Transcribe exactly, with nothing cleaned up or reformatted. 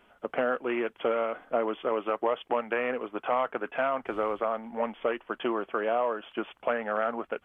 apparently it, uh, I was I was up west one day, and it was the talk of the town because I was on one site for two or three hours just playing around with it.